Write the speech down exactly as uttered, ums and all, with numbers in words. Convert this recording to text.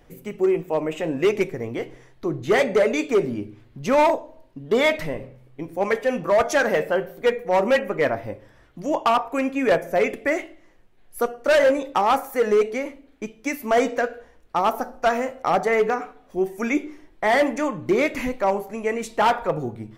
इसकी पूरी इंफॉर्मेशन लेके करेंगे। तो जैक दिल्ली के लिए जो डेट है, इंफॉर्मेशन ब्रोचर है, सर्टिफिकेट फॉर्मेट वगैरह है, वो आपको इनकी वेबसाइट पे सत्रह यानी आज से लेके इक्कीस मई तक आ सकता है, आ जाएगा होपफुली। एंड जो डेट है काउंसलिंग यानी स्टार्ट कब होगी